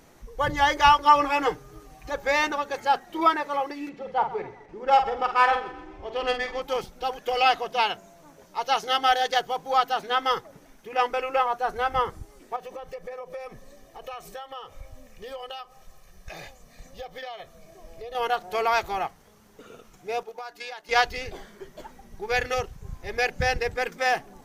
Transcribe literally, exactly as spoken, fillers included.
Panyai kau-kau nakano. Depende ko kesatuan kalau ni itu tapir. Sudah pemakaran otonomi khusus tabu tolak kota. Atas nama Rakyat Papua, atas nama tulang belulang, atas nama pasukan T P R O P M, atas nama ni orang ya pilar. Ini orang tolak orang. Me bupati hati-hati, gubernur, M R P, D P R P,